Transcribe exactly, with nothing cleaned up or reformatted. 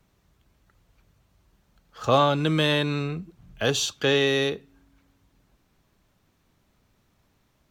خانم عشق